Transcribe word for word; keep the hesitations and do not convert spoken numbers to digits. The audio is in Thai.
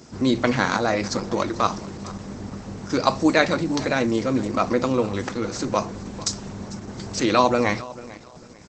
มีปัญหาอะไรส่วนตัวหรือเปล่าคือเอาพูดได้เท่าที่พูดก็ได้มีก็มีแบบไม่ต้องลงลึกเลยรู้สึกแบบสี่รอบแล้วไง